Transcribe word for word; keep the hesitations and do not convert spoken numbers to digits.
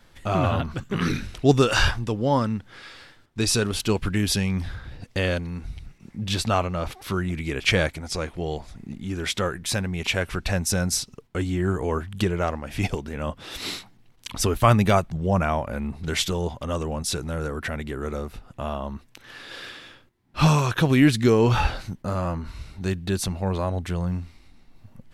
Um, well, the the one they said was still producing and just not enough for you to get a check. And it's like, well, either start sending me a check for ten cents a year or get it out of my field, you know? So we finally got one out, and there's still another one sitting there that we're trying to get rid of. Um, oh, a couple of years ago, um, they did some horizontal drilling